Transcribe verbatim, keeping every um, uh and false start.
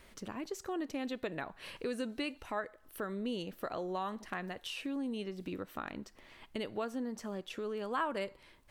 Did I just go on a tangent? But no, it was a big part for me for a long time that truly needed to be refined. And it wasn't until I truly allowed it